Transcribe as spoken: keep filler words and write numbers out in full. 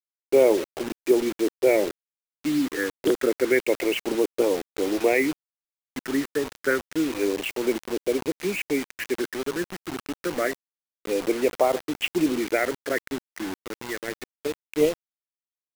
comercialização e o tratamento ou transformação pelo meio, e por isso é importante responder com uma série de desafios, foi isso que esteve acima da mesa, e sobretudo também, da minha parte, disponibilizar-me para aquilo que para mim é mais importante, que é